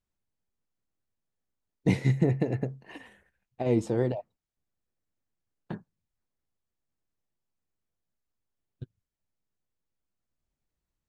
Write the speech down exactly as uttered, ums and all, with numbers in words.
É, isso é verdade.